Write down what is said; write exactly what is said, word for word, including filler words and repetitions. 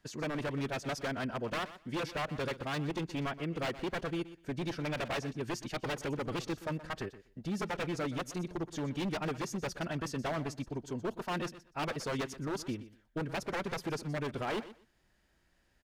bist oder noch nicht abonniert hast, lass gerne ein Abo da. Wir starten direkt rein mit dem Thema M drei P Batterie. Für die, die schon länger dabei sind, ihr wisst, ich habe bereits darüber berichtet von Cuttle. Diese Batterie soll jetzt in die Produktion gehen. Wir alle wissen, das kann ein bisschen dauern, bis die Produktion hochgefahren ist, aber es soll jetzt losgehen. Und was bedeutet das für das Model drei?